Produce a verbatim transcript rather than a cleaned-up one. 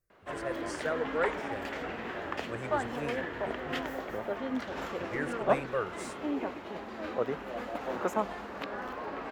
Just had the celebration when he was king. Here's the main verse. 어디? 그 사.